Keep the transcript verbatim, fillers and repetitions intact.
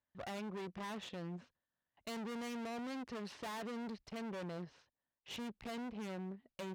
angry passions, and in a moment of saddened tenderness she penned him a